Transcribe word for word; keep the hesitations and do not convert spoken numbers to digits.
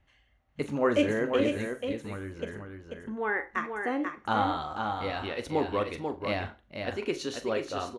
It's more reserved. It's, it's, it's, it's more reserved. It's more reserved. It's more accent. Uh, uh, yeah, yeah. It's more yeah, rugged. It's more rugged. Yeah, yeah. I think it's just it's like. It's just um,